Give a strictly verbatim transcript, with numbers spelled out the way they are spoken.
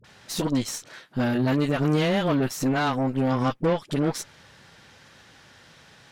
sur dix. Euh, l'année dernière, le Sénat a rendu un rapport qui annonce